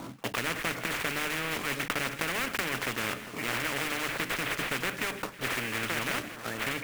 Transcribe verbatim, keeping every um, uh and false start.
O kadar farklı senaryo ve bir karakter var ki ortada. Yani oynaması için bir sebep yok düşündüğünüz zaman. Aynen.